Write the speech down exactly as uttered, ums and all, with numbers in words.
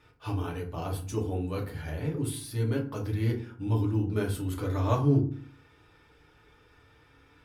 ہمارے پاس جو home work ہے اس سے میں قدرے مغلوب محسوس کر رہا ہوں۔